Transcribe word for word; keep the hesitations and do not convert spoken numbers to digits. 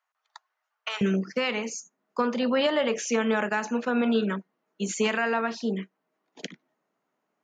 En mujeres, contribuye a la erección y orgasmo femenino, y cierra la vagina.